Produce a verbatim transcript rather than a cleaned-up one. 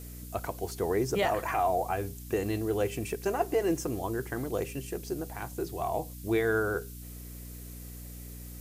a couple stories about yeah. how I've been in relationships, and I've been in some longer term relationships in the past as well, where